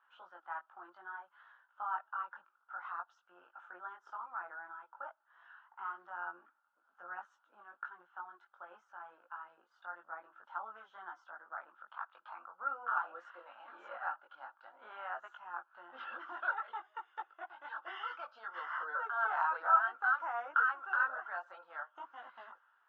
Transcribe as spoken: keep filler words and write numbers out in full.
at that point, and I thought I could perhaps be a freelance songwriter, and I quit. And um, the rest, you know, kind of fell into place. I, I started writing for television. I started writing for Captain Kangaroo. I, I was going to ask yeah. about the Captain. Yes. Yeah, the Captain. Well, we'll get to your real career, honestly. Yeah, no, it's okay. I'm, I'm, I'm regressing here.